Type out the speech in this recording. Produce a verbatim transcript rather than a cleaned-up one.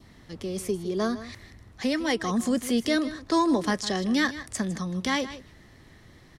嘅事宜啦，係因為港府至今都無法掌握陳同佳